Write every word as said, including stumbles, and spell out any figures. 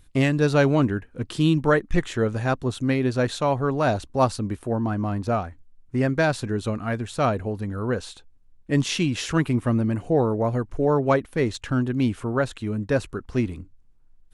and, as I wondered, a keen, bright picture of the hapless maid as I saw her last blossom before my mind's eye, the ambassadors on either side holding her wrist, and she shrinking from them in horror while her poor white face turned to me for rescue and desperate pleading.